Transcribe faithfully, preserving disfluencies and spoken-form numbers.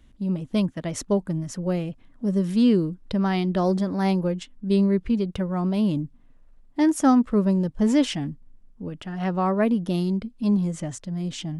You may think that I spoke in this way with a view to my indulgent language being repeated to Romayne, and so improving the position which I have already gained in his estimation.